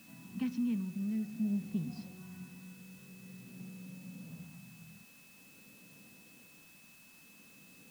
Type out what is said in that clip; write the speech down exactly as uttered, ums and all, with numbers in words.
Getting in will be no small feat.